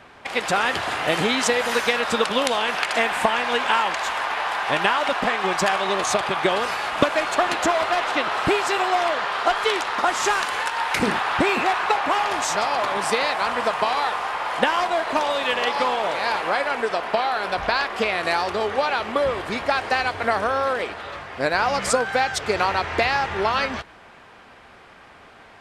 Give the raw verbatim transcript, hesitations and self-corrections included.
Second time, and he's able to get it to the blue line and finally out. And now the Penguins have a little something going, but they turn it to Ovechkin. He's in alone. A deep, a shot. He hit the post. No, it was in, under the bar. Now they're calling it a goal. Yeah, right under the bar on the backhand, Aldo. What a move. He got that up in a hurry. And Alex Ovechkin on a bad line.